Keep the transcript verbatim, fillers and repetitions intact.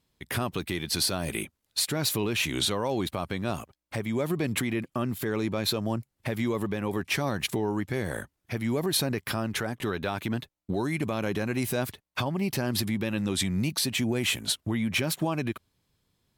A complicated society. Stressful issues are always popping up. Have you ever been treated unfairly by someone? Have you ever been overcharged for a repair? Have you ever signed a contract or a document? Worried about identity theft? How many times have you been in those unique situations where you just wanted to